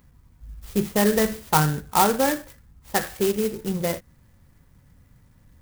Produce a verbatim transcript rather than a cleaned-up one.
His eldest son, Albert, succeeded in the